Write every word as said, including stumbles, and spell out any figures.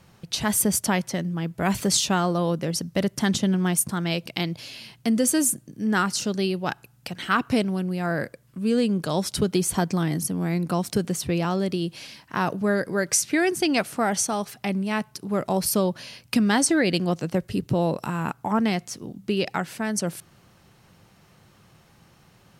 My chest is tightened, my breath is shallow, there's a bit of tension in my stomach. And, and this is naturally what can happen when we are really engulfed with these headlines and we're engulfed with this reality. Uh, we're, we're experiencing it for ourselves, and yet we're also commiserating with other people uh, on it, be it our friends or